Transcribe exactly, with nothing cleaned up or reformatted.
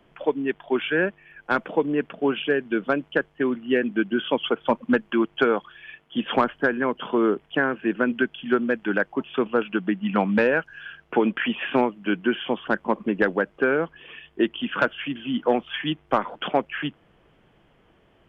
premier projet, un premier projet de vingt-quatre éoliennes de deux cent soixante mètres de hauteur qui seront installées entre quinze et vingt-deux kilomètres de la côte sauvage de Belle-Île-en-Mer pour une puissance de deux cent cinquante mégawattheures et qui sera suivi ensuite par trente-huit